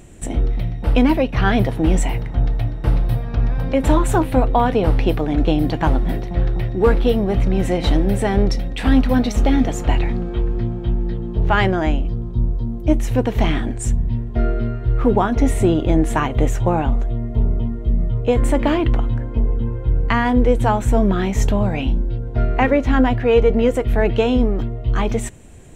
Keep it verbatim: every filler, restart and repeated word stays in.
in every kind of music. It's also for audio people in game development, working with musicians and trying to understand us better. Finally, it's for the fans who want to see inside this world. It's a guidebook, and it's also my story. Every time I created music for a game, I discovered